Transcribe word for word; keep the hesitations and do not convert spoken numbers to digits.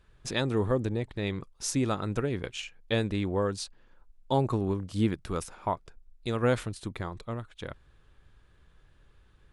Andrew heard the nickname Sila Andreevich and the words, "Uncle will give it to us hot," in reference to Count Arakchev.